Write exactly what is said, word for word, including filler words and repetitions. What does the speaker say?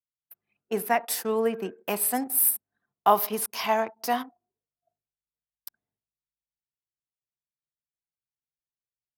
Is that truly the essence of his character?